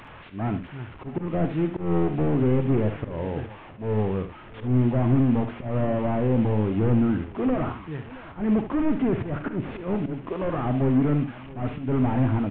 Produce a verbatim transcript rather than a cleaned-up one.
만 그걸 가지고 뭐 외부에서 뭐 송광훈 목사와의 뭐 연을 끊어라. 아니 뭐 끊을 게 있어야 끊지요. 뭐 끊어라. 뭐 이런 말씀들을 많이 하는.